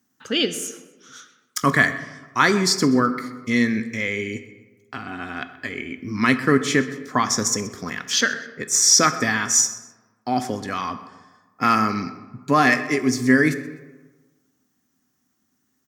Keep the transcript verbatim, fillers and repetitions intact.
Please. Okay. I used to work in a uh, a microchip processing plant. Sure. It sucked ass. Awful job. Um, but it was very